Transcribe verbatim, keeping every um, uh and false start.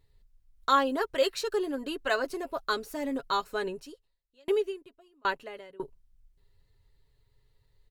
ఆయన ప్రేక్షకుల నుండి ప్రవచనపు అంశాలను ఆహ్వానించి ఎనిమిదింటిపై మాట్లాడారు.